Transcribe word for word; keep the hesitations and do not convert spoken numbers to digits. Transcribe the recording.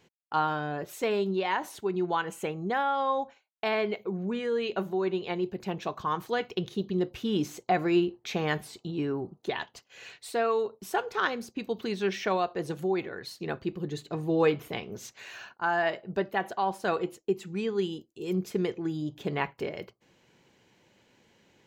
uh, saying yes when you want to say no, and really avoiding any potential conflict and keeping the peace every chance you get. So sometimes people pleasers show up as avoiders, you know, people who just avoid things. Uh, but that's also, it's it's really intimately connected.